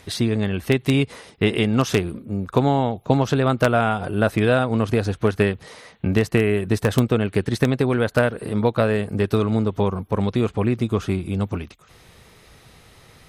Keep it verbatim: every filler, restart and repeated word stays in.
siguen en el CETI, eh, eh, no sé, ¿cómo, cómo se levanta la, la ciudad unos días después de, de, este, de este asunto en el que tristemente vuelve a estar en boca de, de todo el mundo por, por motivos políticos y, y no políticos?